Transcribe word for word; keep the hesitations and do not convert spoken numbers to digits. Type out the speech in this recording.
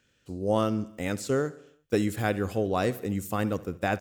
one answer that you've had your whole life, and you find out that that's